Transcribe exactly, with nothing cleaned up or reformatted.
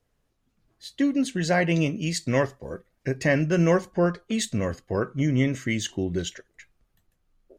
Students residing in East Northport attend the Northport-East Northport Union Free School District.